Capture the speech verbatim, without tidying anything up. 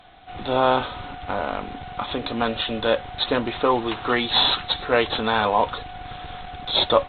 there. Um, I think I mentioned it. It's going to be filled with grease to create an airlock to stop